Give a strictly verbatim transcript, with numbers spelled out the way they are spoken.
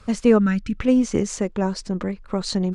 As the Almighty pleases, said Glastonbury, crossing him.